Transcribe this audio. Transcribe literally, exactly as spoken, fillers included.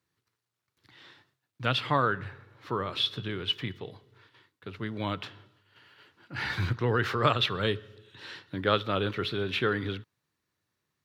That's hard for us to do as people because we want glory for us, right? And God's not interested in sharing his